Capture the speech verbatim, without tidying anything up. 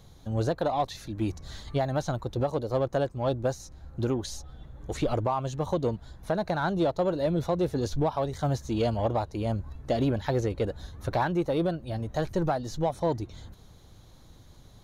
المذاكره اقعد في البيت، يعني مثلا كنت باخد يعتبر ثلاث مواد بس دروس وفي اربعه مش باخدهم، فانا كان عندي يعتبر الايام الفاضيه في الاسبوع حوالي خمس ايام او اربع ايام تقريبا حاجه زي كده، فكان عندي تقريبا يعني ثلاث ارباع الاسبوع فاضي.